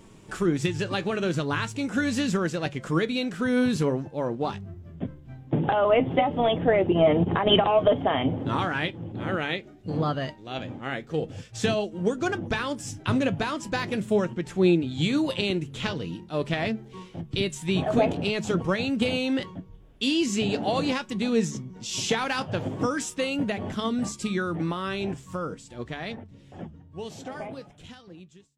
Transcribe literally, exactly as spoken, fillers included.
cruise? Is it like one of those Alaskan cruises, or is it like a Caribbean cruise, or or what? Oh, it's definitely Caribbean. I need all the sun. All right. All right. Love it. Love it. All right, cool. So we're going to bounce. I'm going to bounce back and forth between you and Kelly, okay? It's the okay. quick answer brain game. Easy. All you have to do is shout out the first thing that comes to your mind first, okay? We'll start okay. with Kelly. Just